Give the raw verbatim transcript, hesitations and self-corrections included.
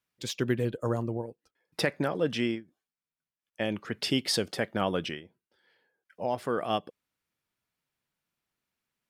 distributed around the world. Technology and critiques of technology offer up